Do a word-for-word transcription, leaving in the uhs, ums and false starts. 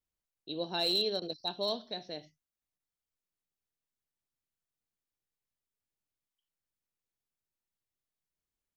Y vos ahí, donde estás vos, ¿qué haces?